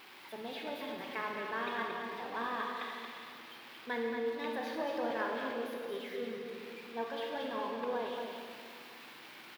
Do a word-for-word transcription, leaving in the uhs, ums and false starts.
จะไม่ช่วยสถานการณ์ในบ้านแต่ว่ามันมันน่าจะช่วยตัวเราให้รู้สึกดีขึ้นแล้วก็ช่วยน้องด้วย